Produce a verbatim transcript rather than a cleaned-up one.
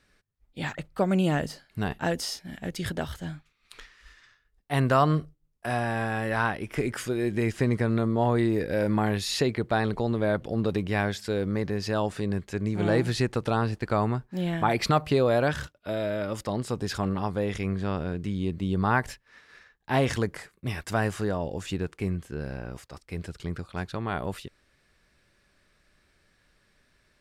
ja, ik kwam er niet uit. Nee. Uit, uit die gedachten. En dan, uh, ja, ik, ik, dit vind ik een, een mooi, uh, maar zeker pijnlijk onderwerp, omdat ik juist uh, midden zelf in het uh, nieuwe oh. leven zit dat eraan zit te komen. Ja. Maar ik snap je heel erg, uh, of althans, dat is gewoon een afweging zo, uh, die, die je maakt. Eigenlijk ja, twijfel je al of je dat kind, uh, of dat kind, dat klinkt ook gelijk zo, maar of je